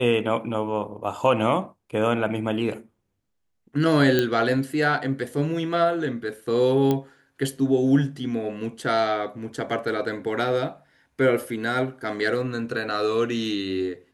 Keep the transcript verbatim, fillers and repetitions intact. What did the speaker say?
Eh, no, no bajó, ¿no? Quedó en la misma liga. No, el Valencia empezó muy mal, empezó que estuvo último mucha, mucha parte de la temporada, pero al final cambiaron de entrenador y,